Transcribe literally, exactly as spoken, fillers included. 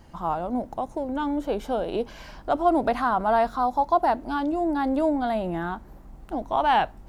ค่ะแล้วหนูก็คือนั่งเฉยๆแล้วพอหนูไปถามอะไรเขาเขาก็แบบงานยุ่งงานยุ่งอะไรอย่างเงี้ยหนูก็แบบ